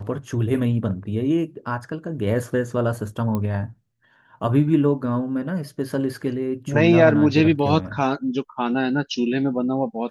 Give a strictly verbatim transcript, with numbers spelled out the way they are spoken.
पर चूल्हे में ही बनती है ये। आजकल का गैस वैस वाला सिस्टम हो गया है। अभी भी लोग गाँव में ना स्पेशल इसके लिए नहीं चूल्हा यार, बना के मुझे भी रखे हुए बहुत हैं। खा जो खाना है ना चूल्हे में बना हुआ बहुत